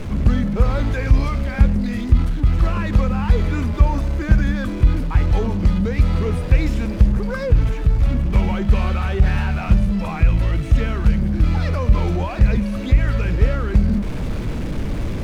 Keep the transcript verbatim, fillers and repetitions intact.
Every time they look at me, try, but I just don't fit in. I only make crustaceans cringe. Though I thought I had a smile worth sharing, I don't know why I scare the herring.